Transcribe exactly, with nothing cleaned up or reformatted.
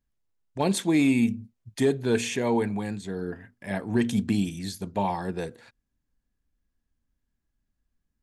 once we did the show in Windsor at Ricky B's, the bar that